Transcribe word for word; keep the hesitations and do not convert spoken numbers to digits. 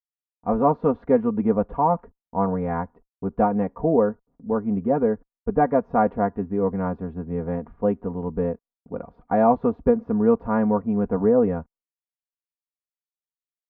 I was also scheduled to give a talk on React with .dot net Core working together, but that got sidetracked as the organizers of the event flaked a little bit. What else? I also spent some real time working with Aurelia